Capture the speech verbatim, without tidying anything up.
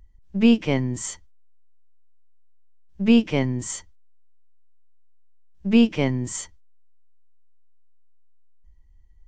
beacons, beacons, beacons.